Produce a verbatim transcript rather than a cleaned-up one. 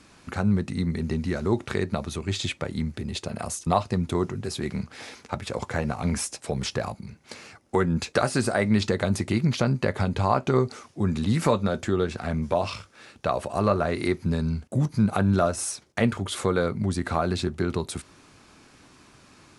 kann mit ihm in den Dialog treten, aber so richtig bei ihm bin ich dann erst nach dem Tod und deswegen habe ich auch keine Angst vorm Sterben. Und das ist eigentlich der ganze Gegenstand der Kantate und liefert natürlich einem Bach, der auf allerlei Ebenen guten Anlass, eindrucksvolle musikalische Bilder zu